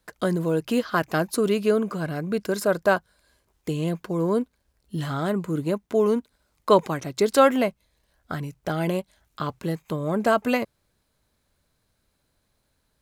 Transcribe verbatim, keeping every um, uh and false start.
अनवळखी हातांत सुरी घेवन घरांत भितर सरता तें पळोवन ल्हान भुरगें पळून कपाटाचेर चडलें आनी ताणें आपलें तोंड धांपलें.